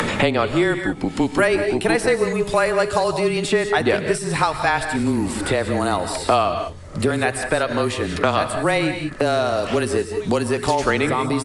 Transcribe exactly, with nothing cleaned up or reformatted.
hang out here, boop, boop, boop. Right? Boop, boop, Can boop. I say when we play like Call of Duty and shit, I yeah. think this is how fast you move to everyone else. Uh, during that sped up motion. Uh-huh. That's Ray, uh, what is it? What is it called? Training? Zombies.